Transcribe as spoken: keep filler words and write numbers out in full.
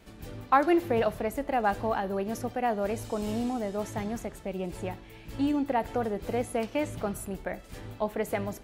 Arwin Freight ofrece trabajo a dueños operadores con mínimo de dos años de experiencia y un tractor de tres ejes con sleeper. Ofrecemos